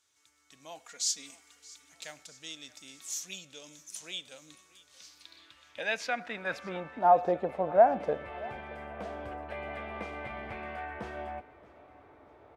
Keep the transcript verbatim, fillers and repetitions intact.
democracy, accountability, freedom, freedom. And that's something that's being now taken for granted.